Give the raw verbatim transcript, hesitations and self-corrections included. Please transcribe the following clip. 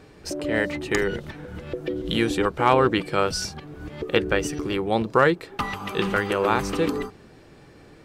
Scared to use your power because it basically won't break. It's very elastic.